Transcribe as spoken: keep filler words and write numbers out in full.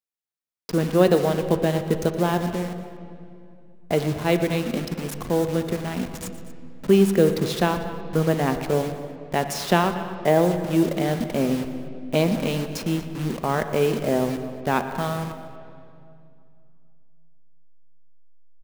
to enjoy the wonderful benefits of lavender. As you hibernate into these cold winter nights, please go to Shop Lumanatural. That's Shop, L U M A N A T U R A L dot com.